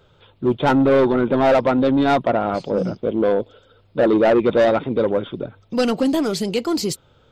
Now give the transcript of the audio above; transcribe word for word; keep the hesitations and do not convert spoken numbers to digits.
luchando con el tema de la pandemia para poder hacerlo realidad y que toda la gente lo pueda disfrutar. Bueno, cuéntanos, ¿en qué consiste